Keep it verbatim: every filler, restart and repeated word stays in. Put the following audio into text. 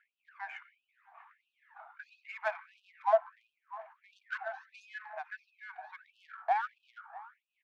Even what